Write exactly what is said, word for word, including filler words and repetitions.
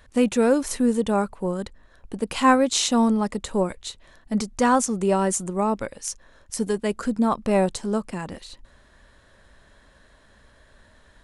They drove through the dark wood, but the carriage shone like a torch, and it dazzled the eyes of the robbers, so that they could not bear to look at it.